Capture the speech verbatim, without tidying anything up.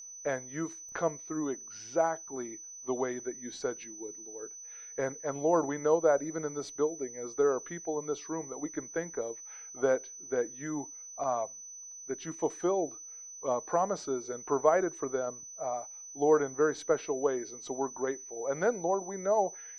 And you've come through exactly the way that you said you would, Lord. And, and Lord, we know that even in this building, as there are people in this room that we can think of that that you um, that you fulfilled uh, promises and provided for them, uh, Lord, in very special ways. And so we're grateful. And then, Lord, we know